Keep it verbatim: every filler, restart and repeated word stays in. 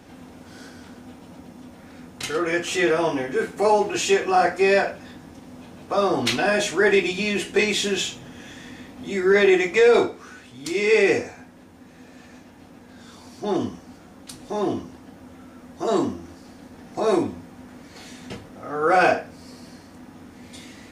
Throw that shit on there. Just fold the shit like that. Boom. Nice, ready to use pieces. You ready to go? Yeah. Hmm. Hmm. Hmm. Hmm. All right.